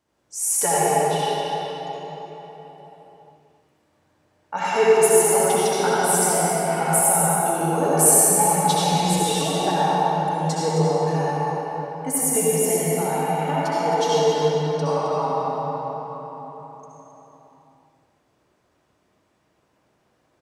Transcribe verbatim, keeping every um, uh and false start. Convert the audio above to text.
Stage. I hope this has helped you to understand how some works and how to change the short vowel into a long vowel. This has been presented by how to help children dot com.